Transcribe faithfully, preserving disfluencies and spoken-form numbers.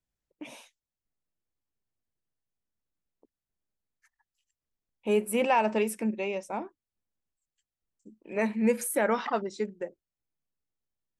هي دي اللي على طريق اسكندرية صح؟ ن- نفسي اروحها بشدة.